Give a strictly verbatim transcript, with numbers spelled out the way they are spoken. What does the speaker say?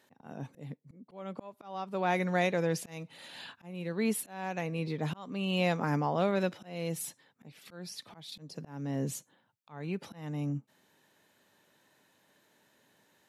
uh, quote unquote fell off the wagon, right? Or they're saying, I need a reset. I need you to help me. I'm, I'm all over the place. My first question to them is, are you planning